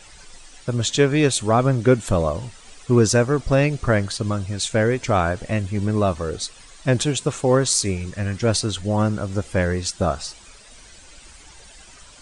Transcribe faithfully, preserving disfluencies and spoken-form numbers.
The mischievous Robin Goodfellow, who is ever playing pranks among his fairy tribe and human lovers, enters the forest scene and addresses one of the fairies thus.